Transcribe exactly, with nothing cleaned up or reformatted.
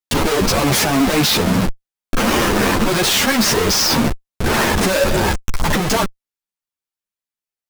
built on a foundation. But the truth is that conduct